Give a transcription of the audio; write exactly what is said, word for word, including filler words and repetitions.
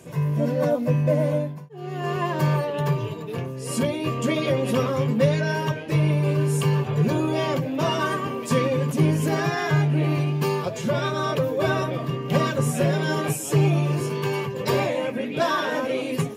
the love affair. Sweet dreams were made of these. Who am I to disagree? I travel the world and the seven seas. Everybody's